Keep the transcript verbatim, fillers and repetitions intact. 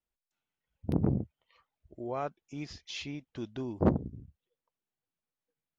What is she to do?